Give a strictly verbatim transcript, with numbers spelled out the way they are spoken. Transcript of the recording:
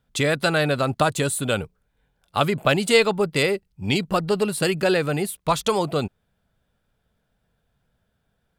చేతనైనదంతా చేస్తున్నాను, అవి పని చేయకపోతే నీ పద్ధతులు సరిగ్గా లేవని స్పష్టమవుతోంది.